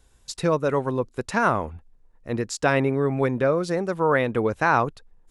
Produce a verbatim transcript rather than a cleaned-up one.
hill that overlooked the town, and its dining room windows and the veranda without